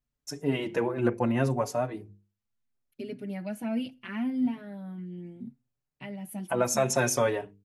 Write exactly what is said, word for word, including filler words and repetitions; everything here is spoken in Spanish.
Sí, y te, le ponías wasabi Y le ponía wasabi a la, mm, a la salsa a de la salsa de soya. soya.